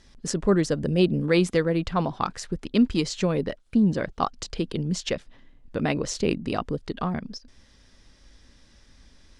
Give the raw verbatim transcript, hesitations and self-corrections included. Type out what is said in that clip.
The supporters of the maiden raised their ready tomahawks with the impious joy that fiends are thought to take in mischief, but Magua stayed the uplifted arms.